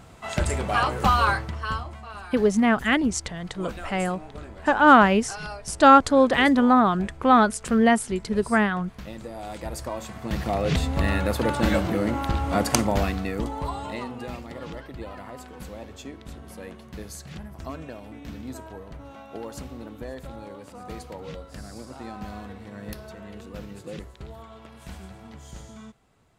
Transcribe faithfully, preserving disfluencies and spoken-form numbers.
Should I take a bite? How far? How far? It was now Annie's turn to look pale. Her eyes, startled and alarmed, glanced from Leslie to the ground. And uh, I got a scholarship to play in college, and that's what I planned on doing. Uh, that's kind of all I knew. And um, I got a record deal out of high school, so I had to choose. It was like this kind of unknown in the music world, or something that I'm very familiar with in the baseball world. And I went with the unknown, and here I am, ten years, eleven years later.